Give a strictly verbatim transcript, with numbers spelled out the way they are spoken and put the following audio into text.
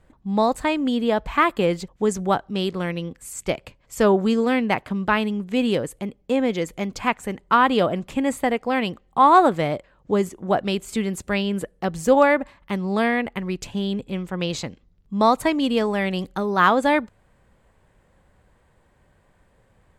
Multimedia package was what made learning stick. So we learned that combining videos and images and text and audio and kinesthetic learning, all of it was what made students' brains absorb and learn and retain information. Multimedia learning allows our